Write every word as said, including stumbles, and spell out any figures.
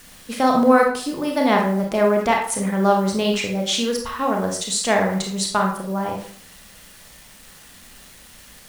He felt more acutely than ever that there were depths in her lover's nature that she was powerless to stir into responsive life.